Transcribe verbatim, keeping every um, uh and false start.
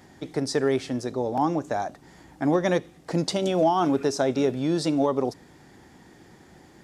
considerations that go along with that. And we're going to continue on with this idea of using orbital